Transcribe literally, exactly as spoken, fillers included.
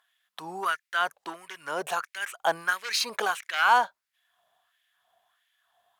तू आता तोंड न झाकताच अन्नावर शिंकलास का?